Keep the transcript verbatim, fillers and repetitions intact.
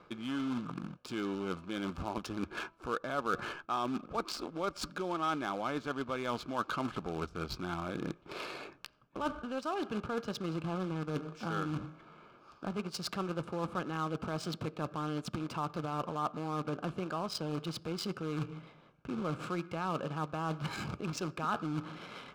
you two have been involved in forever. Um, what's what's going on now? Why is everybody else more comfortable with this now? Well, there's always been protest music, haven't there? But sure. um, I think it's just come to the forefront now. The press has picked up on it. It's being talked about a lot more. But I think also just basically people are freaked out at how bad things have gotten.